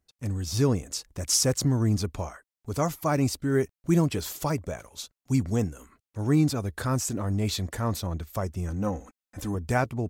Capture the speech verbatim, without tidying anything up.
and resilience that sets Marines apart. With our fighting spirit, we don't just fight battles, we win them. Marines are the constant our nation counts on to fight the unknown. And through adaptable